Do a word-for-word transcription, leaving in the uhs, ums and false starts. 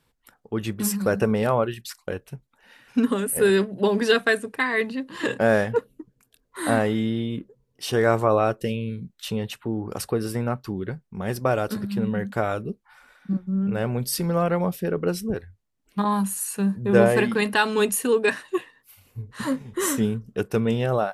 Ou de bicicleta, Uhum. meia hora de bicicleta. Nossa, É, o bom que já faz o cardio. é. Aí chegava lá, tem, tinha tipo as coisas em natura, mais barato do que no Uhum. mercado, né? Uhum. Muito similar a uma feira brasileira. Nossa, eu vou Daí, frequentar muito esse lugar. sim, eu também ia lá.